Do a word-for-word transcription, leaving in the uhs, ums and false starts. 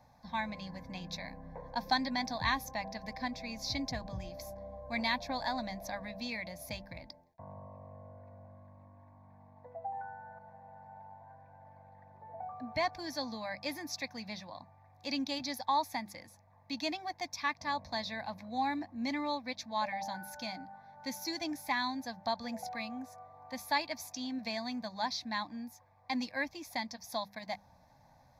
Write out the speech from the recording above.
harmony with nature, a fundamental aspect of the country's Shinto beliefs, where natural elements are revered as sacred. Beppu's allure isn't strictly visual. It engages all senses, beginning with the tactile pleasure of warm, mineral-rich waters on skin, the soothing sounds of bubbling springs, the sight of steam veiling the lush mountains, and the earthy scent of sulfur that